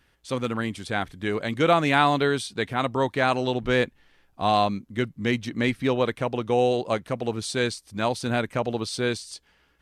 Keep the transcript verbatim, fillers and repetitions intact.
something the Rangers have to do. And good on the Islanders. They kind of broke out a little bit. Um, good May, Mayfield had a couple of goal, a couple of assists. Nelson had a couple of assists.